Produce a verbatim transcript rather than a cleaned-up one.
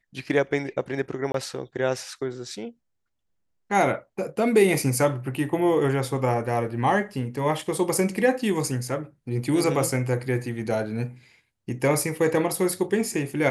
De querer aprender, aprender programação, criar essas coisas assim? Cara, ta- também, assim, sabe? Porque como eu eu já sou da, da área de marketing, então eu acho que eu sou bastante criativo, assim, sabe? A gente usa Uhum. bastante a criatividade, né? Então, assim, foi até uma das coisas que eu pensei. Falei,